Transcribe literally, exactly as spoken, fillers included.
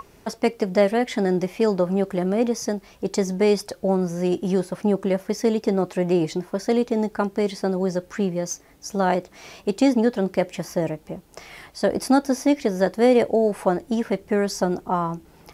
Prospective direction in the field of nuclear medicine, it is based on the use of nuclear facility, not radiation facility, in comparison with the previous slide. It is neutron capture therapy. So it's not a secret that very often if a person uh,